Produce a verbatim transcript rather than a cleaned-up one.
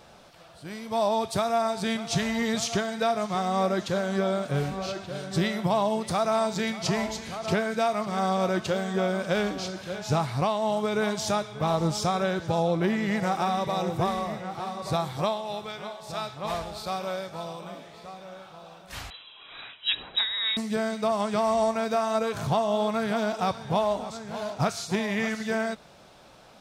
زیباتر از این چیز که در معرکه عشق، زیباتر از این چیز که در معرکه عشق، زهرا برسد بر سر بالین ابوالفضل، زهرا برسد بر سر بالین گدایان در خانه عباس هستیم.